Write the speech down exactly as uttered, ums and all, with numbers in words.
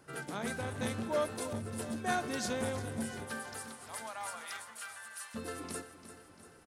Ainda tem coco, mel de gel. Na moral aí.